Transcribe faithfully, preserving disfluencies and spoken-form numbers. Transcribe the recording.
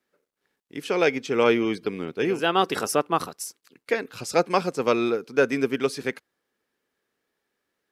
אי אפשר להגיד שלא היו הזדמנויות. היו. זה אמרתי, חסרת מחץ. כן, חסרת מחץ, אבל אתה יודע, דין דוד לא שיחק